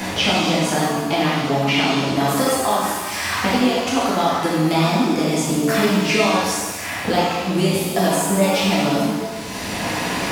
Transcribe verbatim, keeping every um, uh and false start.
Sean Jensen, and I'm Wong Xiaolin. Now, first off, I think I talk about the man that has been cutting jobs like with a sledgehammer.